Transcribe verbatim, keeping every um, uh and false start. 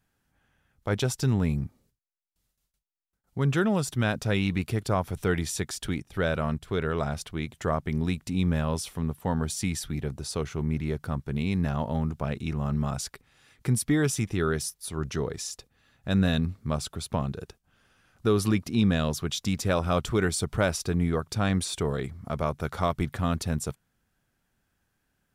by Justin Ling. When journalist Matt Taibbi kicked off a thirty-six tweet thread on Twitter last week, dropping leaked emails from the former C-suite of the social media company now owned by Elon Musk, conspiracy theorists rejoiced. And then Musk responded. Those leaked emails, which detail how Twitter suppressed a New York Times story about the copied contents of